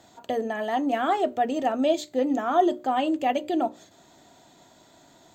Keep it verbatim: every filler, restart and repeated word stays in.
சாப்பிட்டதுனால நியாயப்படி ரமேஷ்க்கு நாலு காயின் கிடைக்கணும்.